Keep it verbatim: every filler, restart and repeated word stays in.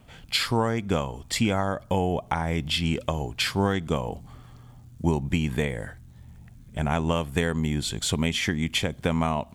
Troigo, T R O I G O, Troigo will be there. And I love their music, so make sure you check them out.